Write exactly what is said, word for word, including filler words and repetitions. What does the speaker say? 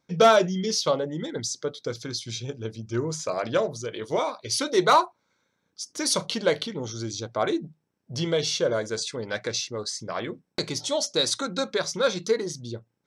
débat animé sur un animé, même si c'est pas tout à fait le sujet de la vidéo, ça a un lien, vous allez voir. Et ce débat, c'était sur Kill la Kill, dont je vous ai déjà parlé, Dimaishi à la réalisation et Nakashima au scénario. La question, c'était est-ce que deux personnages étaient lesbiens?